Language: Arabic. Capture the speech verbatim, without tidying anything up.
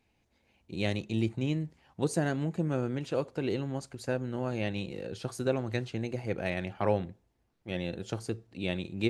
يعني الاتنين. بص انا ممكن ما بعملش اكتر لايلون ماسك بسبب ان هو يعني الشخص ده لو ما كانش نجح يبقى يعني حرام. يعني الشخص يعني جه